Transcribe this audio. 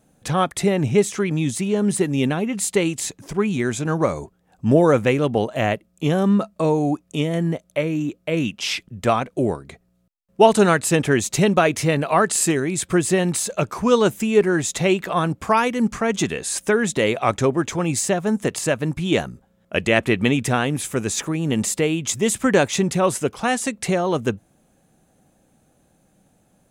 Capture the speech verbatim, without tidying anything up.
Top ten History Museums in the United States three years in a row. More available at M O N A H dot org. Walton Arts Center's ten by ten Arts Series presents Aquila Theater's take on Pride and Prejudice, Thursday, October twenty-seventh at seven p.m. Adapted many times for the screen and stage, this production tells the classic tale of the